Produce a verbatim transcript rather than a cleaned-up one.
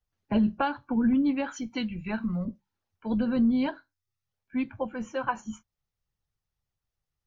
Elle part pour l'université du Vermont pour devenir puis professeur assistant.